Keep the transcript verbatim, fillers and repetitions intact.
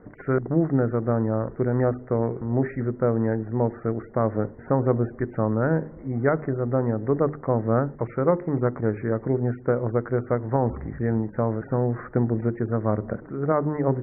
Czy główne zadania, które miasto musi wypełniać z mocy ustawy, są zabezpieczone i jakie zadania dodatkowe o szerokim zakresie, jak również te o zakresach wąskich, dzielnicowych, są w tym budżecie zawarte. Radni od